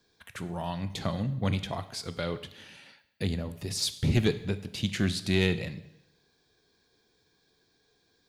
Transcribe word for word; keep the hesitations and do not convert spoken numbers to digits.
wrong tone when he talks about, you know, this pivot that the teachers did and